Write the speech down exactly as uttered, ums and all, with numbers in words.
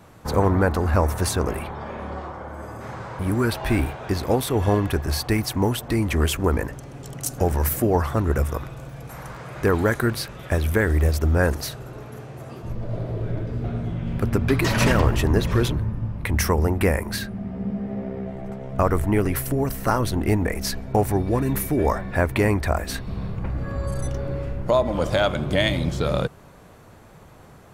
its own mental health facility. U S P is also home to the state's most dangerous women, over four hundred of them. Their records as varied as the men's. But the biggest challenge in this prison? Controlling gangs. Out of nearly four thousand inmates, over one in four have gang ties. Problem with having gangs, uh